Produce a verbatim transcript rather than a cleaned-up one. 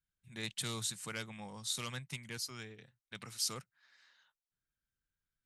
De hecho, si fuera como solamente ingreso de, de profesor,